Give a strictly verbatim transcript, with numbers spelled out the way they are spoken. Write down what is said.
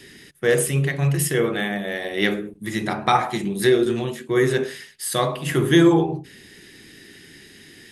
Foi assim que aconteceu, né? Ia visitar parques, museus, um monte de coisa, só que choveu.